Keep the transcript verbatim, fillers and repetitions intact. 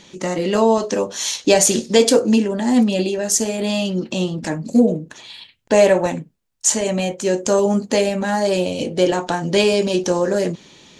visitar el otro y así. De hecho, mi luna de miel iba a ser en, en Cancún, pero bueno, se metió todo un tema de, de la pandemia y todo lo demás.